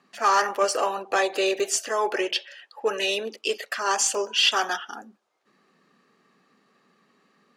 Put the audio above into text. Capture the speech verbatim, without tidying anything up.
Farm was owned by David Strawbridge, who named it Castle Shanahan.